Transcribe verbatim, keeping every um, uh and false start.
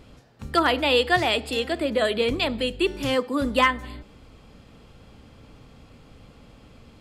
Câu hỏi này có lẽ chỉ có thể đợi đến em vê tiếp theo của Hương Giang.